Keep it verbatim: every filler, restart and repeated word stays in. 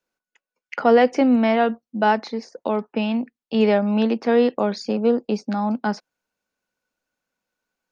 Collecting metal badges or pin, either military or civil, is known as flagging.